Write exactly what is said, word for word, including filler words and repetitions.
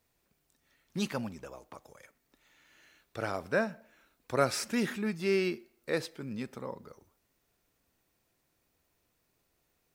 Никому не давал покоя. Правда, простых людей Эспен не трогал.